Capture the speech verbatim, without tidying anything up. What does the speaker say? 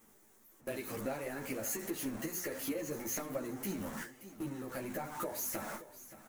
Da ricordare anche la settecentesca chiesa di San Valentino, in località Costa.